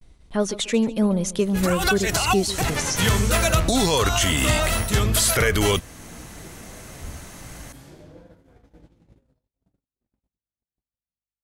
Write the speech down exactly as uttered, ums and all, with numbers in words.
Hell's extreme illness giving her a good excuse for this. Uhorčík. V stredu od